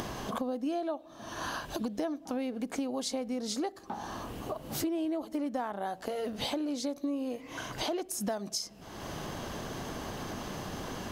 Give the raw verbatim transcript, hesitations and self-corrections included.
الركبه ديالو قدام الطبيب. قلت لي واش هذه رجلك؟ فين هنا وحده اللي داراك؟ بحال اللي جاتني بحال اللي تصدمت.